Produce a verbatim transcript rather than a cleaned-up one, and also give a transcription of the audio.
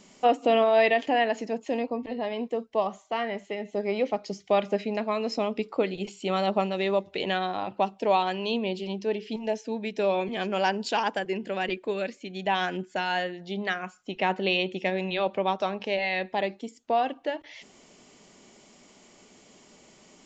No, sono in realtà nella situazione completamente opposta, nel senso che io faccio sport fin da quando sono piccolissima, da quando avevo appena quattro anni. I miei genitori fin da subito mi hanno lanciata dentro vari corsi di danza, ginnastica, atletica, quindi ho provato anche parecchi sport.